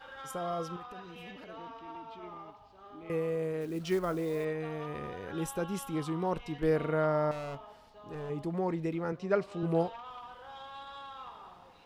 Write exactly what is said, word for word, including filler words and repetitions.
stava smettendo di fumare perché leggeva le, leggeva le, le statistiche sui morti per uh, eh, i tumori derivanti dal fumo.